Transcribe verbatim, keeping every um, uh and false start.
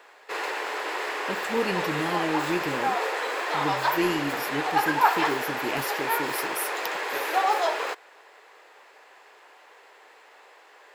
According to Mauro Rigo, the V's represent figures of the astral forces.